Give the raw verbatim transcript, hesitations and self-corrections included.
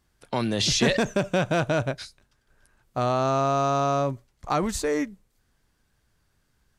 on this shit? uh, I would say